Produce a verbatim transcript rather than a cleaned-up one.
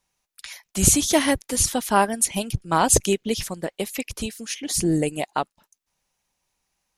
Die Sicherheit des Verfahrens hängt maßgeblich von der effektiven Schlüssellänge ab.